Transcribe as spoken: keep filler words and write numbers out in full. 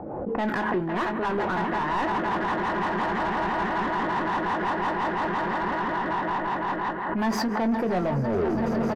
Kan artinya lalu angkat. Masukkan ke dalam mulut.